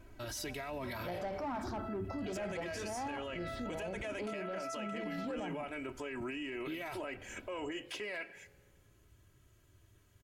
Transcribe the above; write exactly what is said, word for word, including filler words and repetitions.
Uh, Sagawa guy. L'attaquant attrape le coup de l'adversaire, like, le soulève et le laisse tomber like, hey, we really want him to play Ryu. Yeah. Like, oh, he can't.